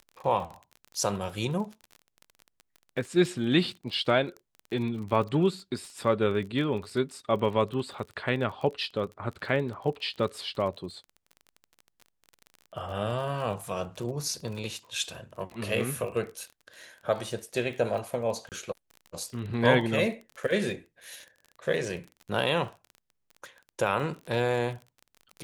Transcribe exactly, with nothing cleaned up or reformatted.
Boah, San Marino? Es ist Liechtenstein. In Vaduz ist zwar der Regierungssitz, aber Vaduz hat keine Hauptstadt, hat keinen Hauptstadtstatus. Ah, Vaduz in Liechtenstein. Okay, Mhm. verrückt. Habe ich jetzt direkt am Anfang ausgeschlossen. Mhm, ja, genau. Okay, crazy. Crazy. Naja, dann äh,